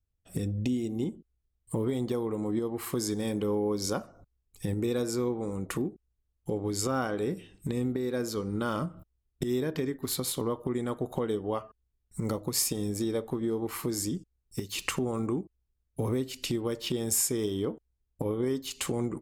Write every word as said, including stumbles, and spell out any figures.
eddiini oba enjawulo mu byobufuzi n'endowooza, embeera z'obuntu, obuzaale n'embeera zonna, era teri kusosolwa kulina kukolebwa nga kusinziira ku byobufuzi, ekitundu oba ekitiibwa ky'ensi eyo oba ekitundu